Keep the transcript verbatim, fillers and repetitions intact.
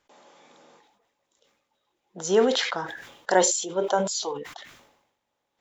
девочка красиво танцует